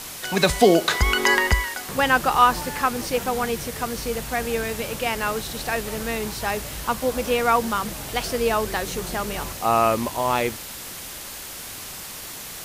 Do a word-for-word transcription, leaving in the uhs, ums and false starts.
with a fork. When I got asked to come and see if I wanted to come and see the premiere of it again, I was just over the moon. So I brought my dear old mum. Less of the old though, she'll tell me off. Um, I've